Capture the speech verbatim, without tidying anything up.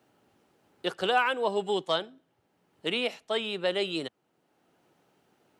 إقلاعا وهبوطا، ريح طيبة لينة